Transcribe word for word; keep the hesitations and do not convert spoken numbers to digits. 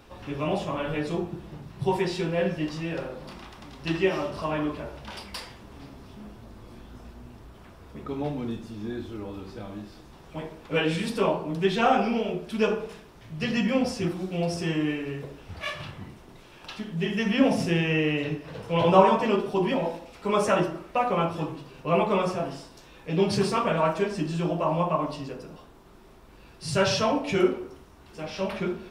mais vraiment sur un réseau professionnel dédié, euh, dédié à un travail local. Et comment monétiser ce genre de service? Oui, ben justement. Donc déjà, nous, on, tout dès le début, on s'est... Dès le début, on s'est... On a orienté notre produit en, comme un service, pas comme un produit, vraiment comme un service. Et donc c'est simple, à l'heure actuelle, c'est dix euros par mois par utilisateur. Sachant que, sachant que